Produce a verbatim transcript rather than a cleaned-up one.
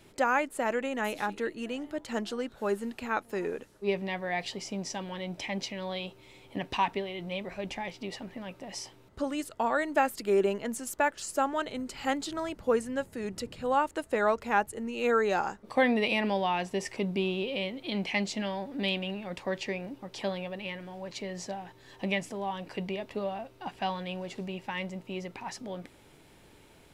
died Saturday night after eating potentially poisoned cat food. We have never actually seen someone intentionally in a populated neighborhood try to do something like this. Police are investigating and suspect someone intentionally poisoned the food to kill off the feral cats in the area. According to the animal laws, this could be an intentional maiming or torturing or killing of an animal, which is uh, against the law and could be up to a, a felony, which would be fines and fees if possible.